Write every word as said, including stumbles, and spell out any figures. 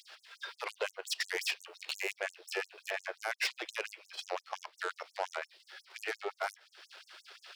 little demonstrations with Cayman did, and actually getting this helicopter to fly to uh,